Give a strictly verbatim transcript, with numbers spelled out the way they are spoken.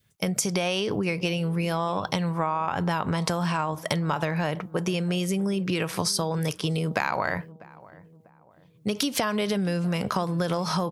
And today we are getting real and raw about mental health and motherhood with the amazingly beautiful soul Nikki Neubauer. Nikki founded a movement called Little Hope